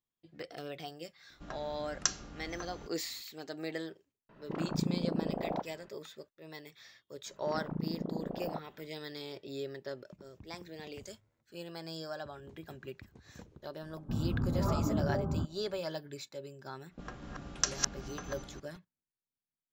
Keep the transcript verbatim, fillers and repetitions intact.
बैठाएंगे। और मैंने मतलब उस मतलब मिडल बीच में जब मैंने कट किया था तो उस वक्त पे मैंने कुछ और पेड़ तोड़ के वहाँ पे जो मैंने ये मतलब प्लैंक्स बना लिए थे, फिर मैंने ये वाला बाउंड्री कंप्लीट किया। तो अभी हम लोग गेट को जो सही से लगा देते, ये भाई अलग डिस्टर्बिंग काम है। तो यहाँ पे गेट लग चुका है,